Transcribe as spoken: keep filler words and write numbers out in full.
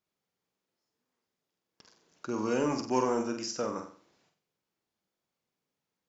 квн сборная дагестана